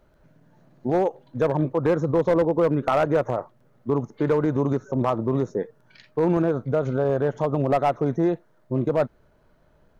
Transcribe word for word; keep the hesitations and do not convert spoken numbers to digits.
वो जब हमको डेढ़ से दो सौ लोगों को जब निकाला गया था दुर्ग पीडब्ल्यूडी दुर्ग संभाग दुर्ग से, तो उन्होंने दस रेस्ट हाउस में मुलाकात हुई थी। उनके बाद